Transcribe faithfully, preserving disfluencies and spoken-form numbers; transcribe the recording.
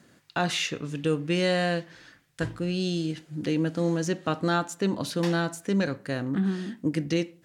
až v době takový, dejme tomu mezi patnáctým a osmnáctým rokem, mm-hmm. kdy